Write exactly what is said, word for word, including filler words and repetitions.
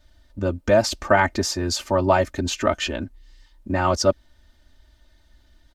the best practices for life construction. Now it's up